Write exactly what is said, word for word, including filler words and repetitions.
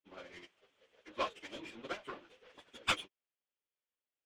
my exhaust fan in the bathroom.